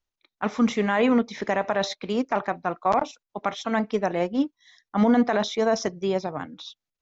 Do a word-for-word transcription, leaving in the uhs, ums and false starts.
El funcionari ho notificarà per escrit al cap del cos o persona en qui delegui amb una antelació de set dies abans.